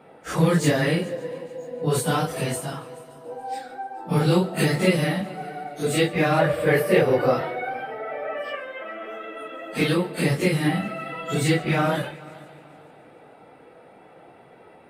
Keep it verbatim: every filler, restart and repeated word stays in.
छोड़ जाए वो साथ कैसा, और लोग कहते हैं तुझे प्यार फिर से होगा, कि लोग कहते हैं तुझे प्यार